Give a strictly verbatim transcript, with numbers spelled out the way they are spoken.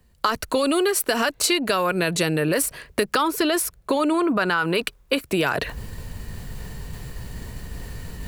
اتھ قونوٗنس تحت چھِ گورنر جنرلس تہٕ کونسلس قونوٗن بناونٕکۍ اختیار۔